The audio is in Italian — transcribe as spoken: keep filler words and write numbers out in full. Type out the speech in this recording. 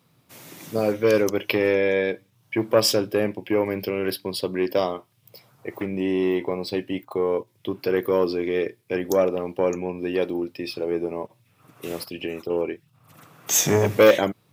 No, è vero perché più passa il tempo, più aumentano le responsabilità e quindi quando sei piccolo tutte le cose che riguardano un po' il mondo degli adulti se la vedono i nostri genitori. Sì. E beh, a